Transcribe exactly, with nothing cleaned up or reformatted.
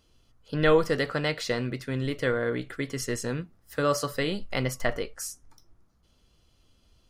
He noted a connection between literary criticism, philosophy, and aesthetics.